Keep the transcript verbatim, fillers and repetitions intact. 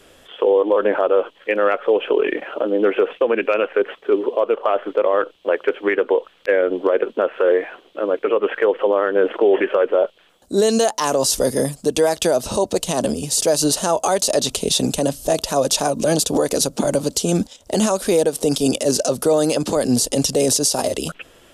or learning how to interact socially. I mean, there's just so many benefits to other classes that aren't like just read a book and write an essay. And like there's other skills to learn in school besides that. Linda Adelsberger, the director of Hope Academy, stresses how arts education can affect how a child learns to work as a part of a team and how creative thinking is of growing importance in today's society.